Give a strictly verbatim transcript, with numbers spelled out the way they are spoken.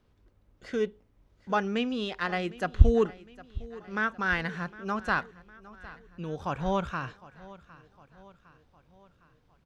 คือบอลไม่มีอะไรจะพูดมากมายนะคะนอกจากหนูขอโทษค่ะ